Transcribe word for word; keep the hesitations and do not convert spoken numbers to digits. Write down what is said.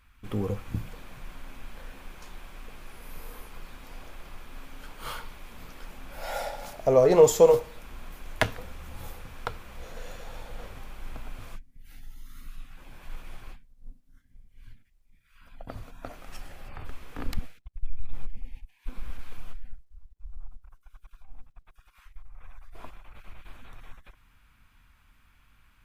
futuro. Allora, io non sono...